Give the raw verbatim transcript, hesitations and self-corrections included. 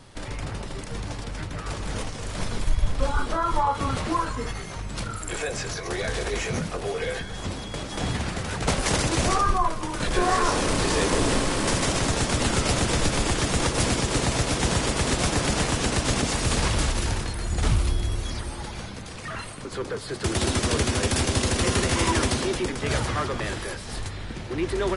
Defense system reactivation aborted. Defense system disabled. Let's hope that system is just floating, right? Head to the hangar and see if you can dig up cargo manifests. We need to know what